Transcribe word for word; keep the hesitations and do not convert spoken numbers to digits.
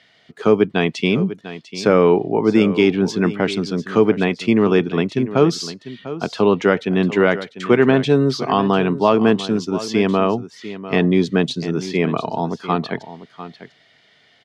COVID nineteen. COVID nineteen. So what were the so engagements and impressions on COVID nineteen related LinkedIn posts? LinkedIn posts? Uh, total direct and indirect direct Twitter mentions, Twitter online and blog mentions of the C M O, and news mentions of the C M O, all in the context.